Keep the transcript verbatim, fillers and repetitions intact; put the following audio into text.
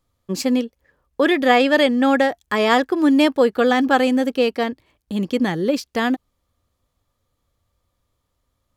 ജംഗ്ഷനിൽ ഒരു ഡ്രൈവർ എന്നോട് അയാൾക്ക് മുന്നേ പൊയ്ക്കൊള്ളാൻ പറയുന്നത് കേക്കാൻ എനിക്ക് നല്ല ഇഷ്ടാണ്.